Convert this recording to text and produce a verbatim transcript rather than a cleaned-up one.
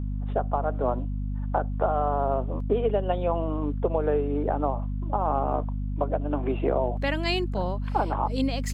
sa Paradon at uh, iilan lang yung tumuloy ano uh, mag-ano ng V C O. Pero ngayon po, ano? ine